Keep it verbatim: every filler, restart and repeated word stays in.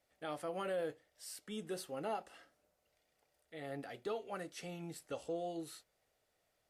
Now if I want to speed this one up, and I don't want to change the holes